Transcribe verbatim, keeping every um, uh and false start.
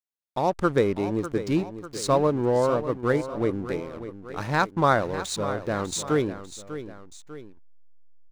All-pervading is the deep, sullen roar of a great wind dam, a half mile or so downstream.